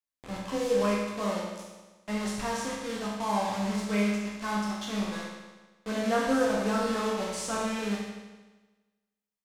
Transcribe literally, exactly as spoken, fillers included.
in cool white clothes, and was passing through the hall on his way to the council chamber, when a number of young nobles suddenly